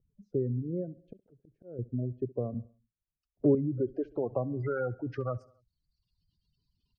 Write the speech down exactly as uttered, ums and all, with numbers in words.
Мне часто отвечают, мол, типа, ой, Игорь, ты что, там уже кучу раз